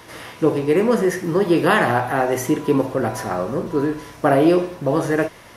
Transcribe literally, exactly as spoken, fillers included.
Lo que queremos es no llegar a, a decir que hemos colapsado, ¿no? Entonces, para ello vamos a hacer